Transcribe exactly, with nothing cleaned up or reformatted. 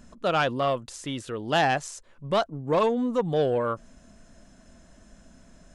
Not that I loved Caesar less, but Rome the more.